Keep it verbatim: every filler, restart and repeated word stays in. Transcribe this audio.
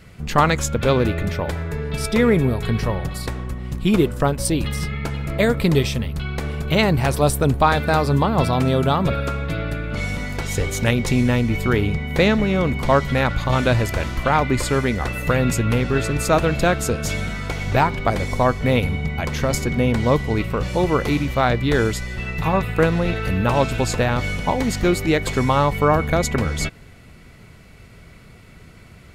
Tronic stability control, steering wheel controls, heated front seats, air conditioning, and has less than five thousand miles on the odometer. Since nineteen ninety-three, family-owned Clark Knapp Honda has been proudly serving our friends and neighbors in southern Texas. Backed by the Clark name, a trusted name locally for over eighty-five years, our friendly and knowledgeable staff always goes the extra mile for our customers.